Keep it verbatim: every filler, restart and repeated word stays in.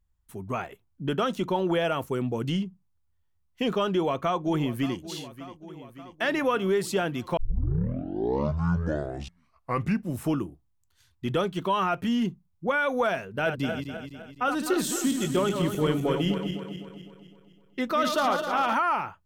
for dry. The donkey come wear am for him body. He come dey waka go him village. Anybody wey see am dey come, and people follow. The donkey come happy well well that day. As it is sweet the donkey for him body, he come shout, aha!